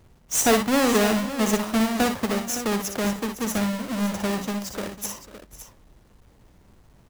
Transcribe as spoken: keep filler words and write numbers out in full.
Siberia has acclaimed by critics for its graphic design and intelligent scripts.